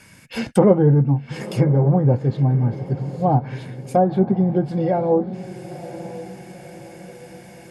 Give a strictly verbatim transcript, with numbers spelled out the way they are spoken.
トラベルの件で思い出してしまいましたけど、まあ、最終的に別にあの